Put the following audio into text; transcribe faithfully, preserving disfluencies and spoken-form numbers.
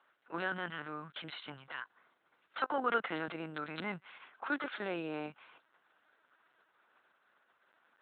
우연한 하루 김수지입니다. 첫 곡으로 들려드린 노래는 콜드플레이의